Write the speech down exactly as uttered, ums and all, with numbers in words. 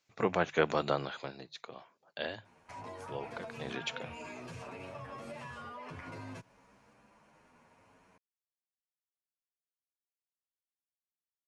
Про батька Богдана Хмельницького. Е. Вовка книжечка.